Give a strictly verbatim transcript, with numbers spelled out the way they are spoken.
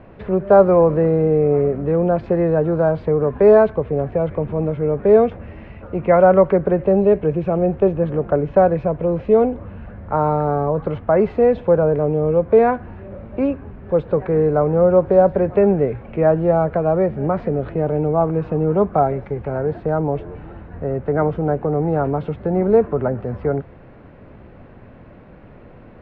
disfrutado de, de una serie de ayudas europeas, cofinanciadas con fondos europeos, y que ahora lo que pretende precisamente es deslocalizar esa producción a otros países fuera de la Unión Europea, y puesto que la Unión Europea pretende que haya cada vez más energías renovables en Europa y que cada vez seamos, eh, tengamos una economía más sostenible, pues la intención